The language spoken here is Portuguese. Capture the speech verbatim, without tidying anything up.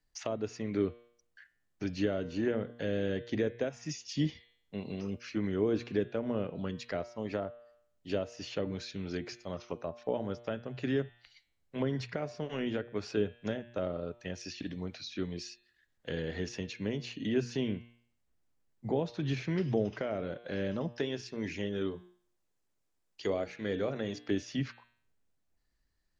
Cansado assim do, do dia a dia, é, queria até assistir um, um filme hoje, queria até uma, uma indicação, já, já assisti alguns filmes aí que estão nas plataformas, tá? Então queria uma indicação aí, já que você, né, tá, tem assistido muitos filmes é, recentemente, e assim, gosto de filme bom, cara. É, não tem assim um gênero que eu acho melhor, né, em específico,